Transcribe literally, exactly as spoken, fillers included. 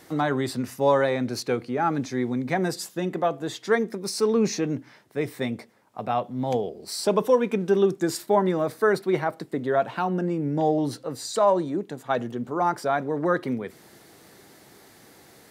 My recent foray into stoichiometry, when chemists think about the strength of a solution, they think about moles. So before we can dilute this formula, first we have to figure out how many moles of solute of hydrogen peroxide we're working with.